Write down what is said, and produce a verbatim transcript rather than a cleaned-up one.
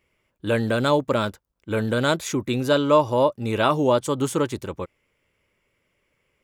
लंडना उपरांत लंडनांत शूटिंग जाल्लो हो निराहुआचो दुसरो चित्रपट.